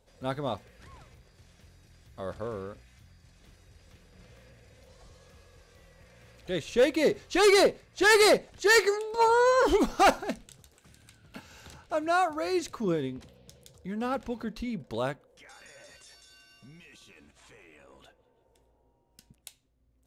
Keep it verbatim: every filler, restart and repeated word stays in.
Knock him off. Or her. Okay, shake it! Shake it! Shake it! Shake it! I'm not rage quitting. You're not Booker T, Black. Got it. Mission failed.